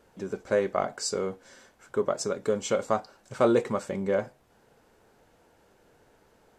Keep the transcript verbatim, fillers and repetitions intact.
do the playback. So if I go back to that gunshot, if I if I lick my finger,